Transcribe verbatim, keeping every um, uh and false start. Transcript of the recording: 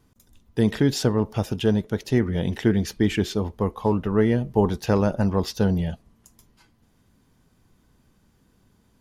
They include several pathogenic bacteria, including species of Burkholderia, Bordetella and Ralstonia.